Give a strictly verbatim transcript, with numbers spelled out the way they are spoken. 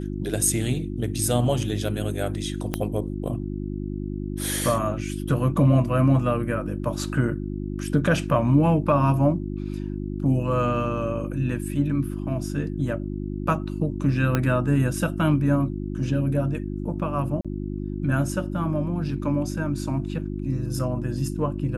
de la série, mais bizarrement, je l'ai jamais regardé. Je comprends pas pourquoi. Bah, je te recommande vraiment de la regarder parce que je te cache pas, moi auparavant, pour euh, les films français, il n'y a pas trop que j'ai regardé. Il y a certains biens que j'ai regardés auparavant, mais à un certain moment, j'ai commencé à me sentir qu'ils ont des histoires qui